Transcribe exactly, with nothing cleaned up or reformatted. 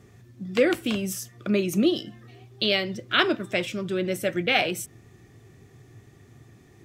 their fees amaze me. And I'm a professional doing this every day.